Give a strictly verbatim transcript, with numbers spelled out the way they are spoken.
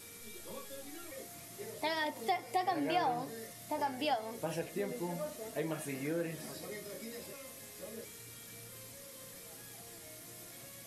Está, está, está cambiado, está cambiado. Pasa el tiempo, hay más seguidores.